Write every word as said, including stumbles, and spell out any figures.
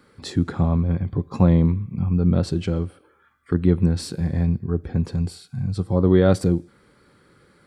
to come and, and proclaim um, the message of forgiveness and repentance. And so, Father, we ask that